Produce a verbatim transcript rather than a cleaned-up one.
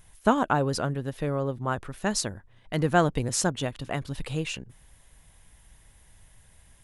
thought I was under the ferule of my professor and developing a subject of amplification.